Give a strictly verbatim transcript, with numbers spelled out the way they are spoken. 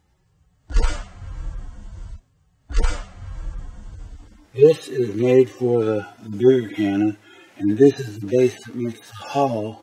This is made for the beer cannon, and this is the base that makes the hull